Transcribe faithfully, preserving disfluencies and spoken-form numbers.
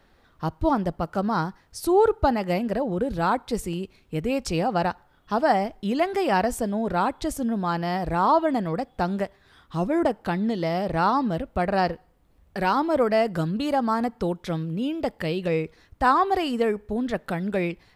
அப்போ அந்த பக்கமா சூர்பனகைங்கிற ஒரு ராட்சசி எதேச்சையா வரா. அவ இலங்கை அரசனும் ராட்சசனுமான ராவணனோட தங்க. அவளோட கண்ணுல ராமர் படுறாரு. ராமரோட கம்பீரமான தோற்றம், நீண்ட கைகள், தாமரை இதழ் போன்ற கண்கள்,